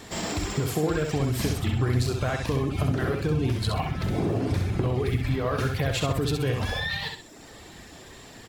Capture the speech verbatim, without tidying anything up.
The Ford F one fifty brings the backbone America leans on. Low A P R or cash offers available.